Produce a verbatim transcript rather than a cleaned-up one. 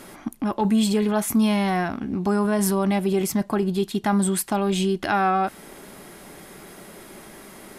objížděli vlastně bojové zóny a viděli jsme, kolik dětí tam zůstalo žít a